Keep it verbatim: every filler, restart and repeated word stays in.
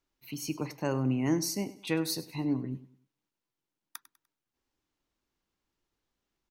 Físico estadounidense Joseph Henry.